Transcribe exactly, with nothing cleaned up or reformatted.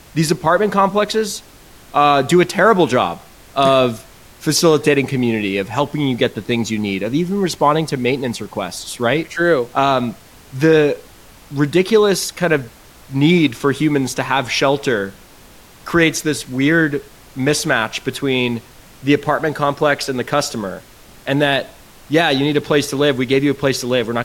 these apartment complexes uh, do a terrible job of facilitating community, of helping you get the things you need, of even responding to maintenance requests, right? True. Um, the ridiculous kind of need for humans to have shelter creates this weird mismatch between the apartment complex and the customer. And that, yeah, you need a place to live. We gave you a place to live. We're not